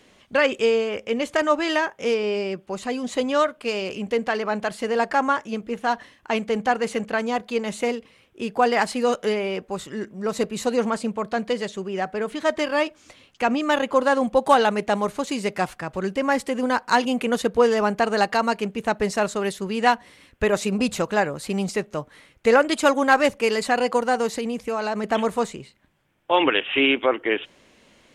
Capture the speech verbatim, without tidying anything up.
Ray, eh, en esta novela eh, pues hay un señor que intenta levantarse de la cama y empieza a intentar desentrañar quién es él y cuáles han sido eh, pues, los episodios más importantes de su vida. Pero fíjate, Ray, que a mí me ha recordado un poco a la Metamorfosis de Kafka, por el tema este de una alguien que no se puede levantar de la cama, que empieza a pensar sobre su vida, pero sin bicho, claro, sin insecto. ¿Te lo han dicho alguna vez que les ha recordado ese inicio a la Metamorfosis? Hombre, sí, porque